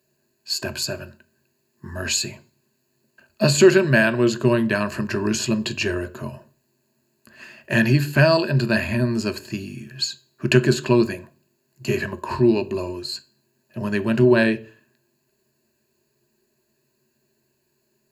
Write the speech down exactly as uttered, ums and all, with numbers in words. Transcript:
Step seven. Mercy. A certain man was going down from Jerusalem to Jericho, and he fell into the hands of thieves, who took his clothing, gave him cruel blows, and when they went away,